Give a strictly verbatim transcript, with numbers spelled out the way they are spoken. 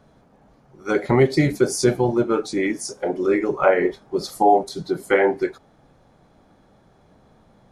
The Committee for Civil Liberties and Legal Aid was formed to defend the